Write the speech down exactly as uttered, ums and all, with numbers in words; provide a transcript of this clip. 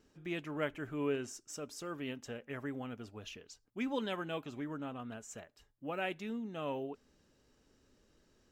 be a director who is subservient to every one of his wishes. We will never know because we were not on that set. What I do know